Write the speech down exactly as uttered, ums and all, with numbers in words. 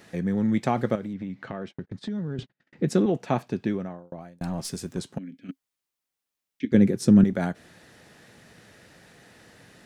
I mean, when we talk about E V cars for consumers, it's a little tough to do an R O I analysis at this point in time. You're going to get some money back